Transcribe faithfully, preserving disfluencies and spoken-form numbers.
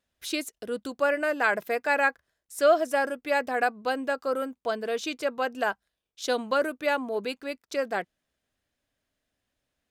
आपशींच ऋतुपर्ण लाडफेकार क स हजार रुपया धाडप बंद करून पंद्रशी चे बदला शंबर रुपया मोबीक्विक चेर धाड